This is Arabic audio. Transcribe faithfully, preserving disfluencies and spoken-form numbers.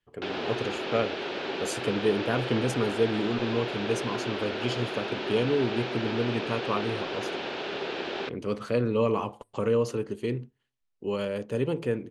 كان أطرش فعلًا، بس كان ب أنت عارف كان بيسمع إزاي؟ بيقولوا إن هو كان بيسمع أصلًا الvibrations بتاعة البيانو وبيكتب الmelody بتاعته عليها أصلًا، أنت متخيّل اللي هو العبقرية وصلت لفين؟ وتقريبًا كان